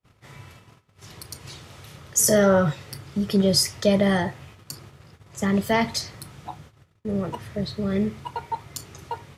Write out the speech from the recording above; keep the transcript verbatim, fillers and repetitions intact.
So you can just get a sound effect. We want the first one.